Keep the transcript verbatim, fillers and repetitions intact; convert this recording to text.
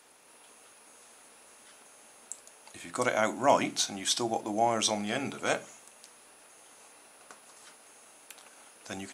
If you've got it out right and you've still got the wires on the end of it, then you can